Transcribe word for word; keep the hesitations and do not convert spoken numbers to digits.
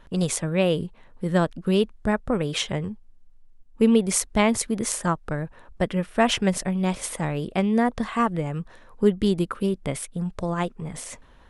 in his array without great preparation. We may dispense with the supper, but refreshments are necessary, and not to have them would be the greatest impoliteness.